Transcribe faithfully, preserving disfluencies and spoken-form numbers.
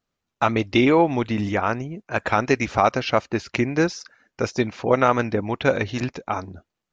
Amedeo Modigliani erkannte die Vaterschaft des Kindes, das den Vornamen der Mutter erhielt, an.